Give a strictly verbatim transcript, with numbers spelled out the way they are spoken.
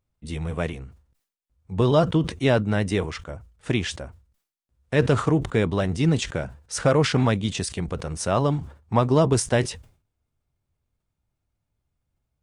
Димы Варин. Была тут и одна девушка, Фришта. Эта хрупкая блондиночка с хорошим магическим потенциалом могла бы стать